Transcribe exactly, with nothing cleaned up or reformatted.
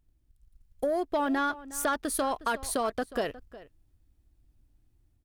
ओह् पौना सत्त सौ अट्ठ सौ तक्कर